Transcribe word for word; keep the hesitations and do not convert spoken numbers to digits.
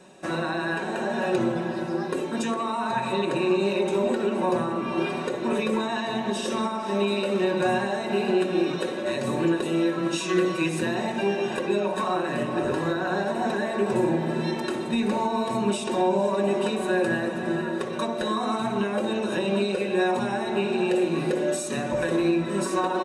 جراح الهيج والغرام والغيوان الشاطنين بالي هذو من غير شك سالو للقلب ذوالو بيهم شطون كيفات قطار نعمل غني العالي سابقني صار